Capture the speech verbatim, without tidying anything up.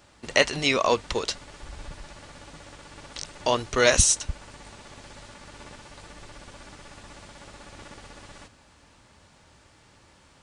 Add a new output. On pressed.